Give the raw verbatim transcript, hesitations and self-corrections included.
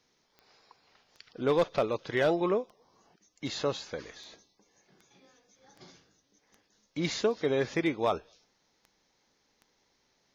Luego están los triángulos isósceles. Iso quiere decir igual.